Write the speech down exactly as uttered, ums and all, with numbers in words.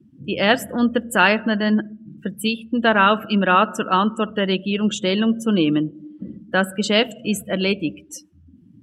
Die Erstunterzeichnenden verzichten darauf, im Rat zur Antwort der Regierung Stellung zu nehmen. Das Geschäft ist erledigt.